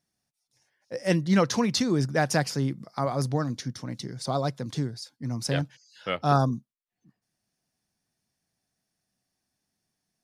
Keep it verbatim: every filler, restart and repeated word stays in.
And, you know, twenty-two is, that's actually, I, I was born in two twenty-two. So I like them too. You know what I'm saying? Yeah. Yeah. Um,